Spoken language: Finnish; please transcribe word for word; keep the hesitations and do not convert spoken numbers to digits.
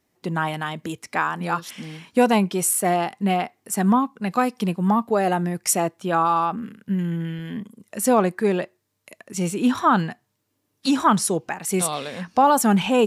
näin ja näin pitkään. Ja niin. jotenkin se, ne, se ma, ne kaikki niin kuin makuelämykset ja mm, se oli kyllä siis ihan, ihan super. Siis Palas on Hey